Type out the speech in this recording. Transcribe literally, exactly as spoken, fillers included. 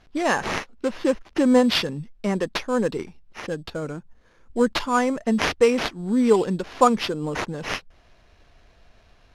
Yes, the fifth dimension and eternity, said Tota, where time and space reel into functionlessness.